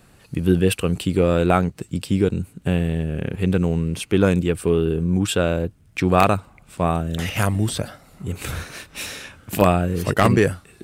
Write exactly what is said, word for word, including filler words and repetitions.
Vi ved, at Vestrøm kigger langt i kikkerten. Øh, henter nogle spillere ind. De har fået Musa Juvara fra... Øh, Herr Musa. Jamen, fra, fra Gambia.